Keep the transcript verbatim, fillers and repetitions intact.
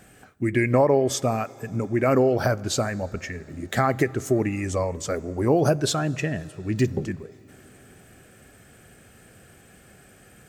We do not all start, we don't all have the same opportunity. You can't get to forty years old and say, well, we all had the same chance. But we didn't, did we?